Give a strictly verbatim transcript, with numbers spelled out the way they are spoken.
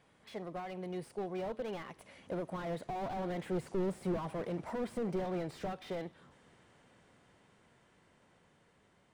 Regarding the new School Reopening Act, it requires all elementary schools to offer in-person daily instruction